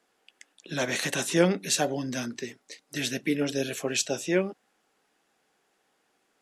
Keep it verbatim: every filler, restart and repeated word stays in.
La vegetación es abundante, desde pinos de reforestación